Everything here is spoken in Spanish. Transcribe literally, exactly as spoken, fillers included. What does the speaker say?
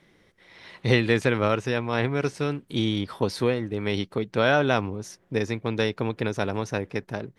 El de El Salvador se llama Emerson y Josué, el de México, y todavía hablamos. De vez en cuando ahí como que nos hablamos a ver qué tal.